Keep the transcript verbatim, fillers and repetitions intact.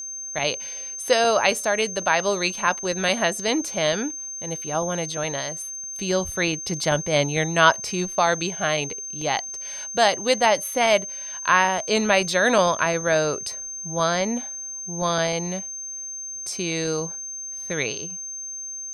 right? So I started the Bible recap with my husband, Tim. And if y'all want to join us, feel free to jump in. You're not too far behind yet. But with that said, uh, in my journal, I wrote one, one, two, three.